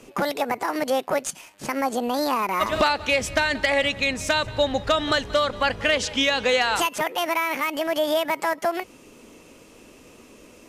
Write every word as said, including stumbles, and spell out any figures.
खुल के बताओ, मुझे कुछ समझ नहीं आ रहा। पाकिस्तान तहरीक इंसाफ को मुकम्मल तौर पर क्रश किया गया। अच्छा छोटे इमरान खान जी, मुझे ये बताओ, तुम